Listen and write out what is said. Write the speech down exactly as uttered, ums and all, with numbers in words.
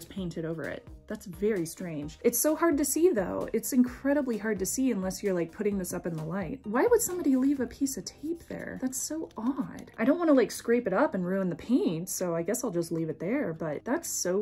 painted over it. That's very strange. It's so hard to see though. It's incredibly hard to see unless you're like putting this up in the light. Why would somebody leave a piece of tape there? That's so odd. I don't want to like scrape it up and ruin the paint, so I guess I'll just leave it there, but that's so